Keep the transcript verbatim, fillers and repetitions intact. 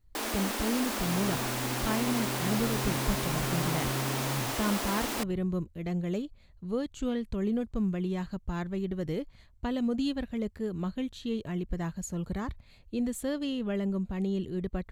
என் தொழில்நுட்பம் மூலம் பயண அனுபவத்தை பெற்று வருகின்றனர். தாம் பார்க்க விரும்பும் இடங்களை விர்ச்சுவல் தொழில்நுட்பம் வழியாக பார்வையிடுவது பல முதியவர்களுக்கு மகிழ்ச்சியை அளிப்பதாக சொல்கிறார் இந்த சேவையை வழங்கும் பணியில் ஈடுபட்டு